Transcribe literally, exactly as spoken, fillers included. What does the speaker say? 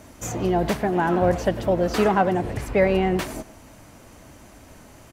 You know, different landlords had told us, you don't have enough experience.